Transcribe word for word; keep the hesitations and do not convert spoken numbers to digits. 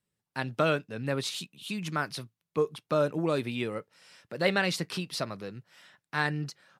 and burnt them. There was hu- huge amounts of books burnt all over Europe, but they managed to keep some of them. And